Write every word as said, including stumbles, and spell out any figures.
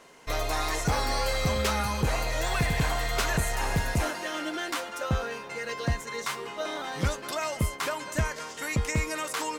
Look close, don't touch, street king and no school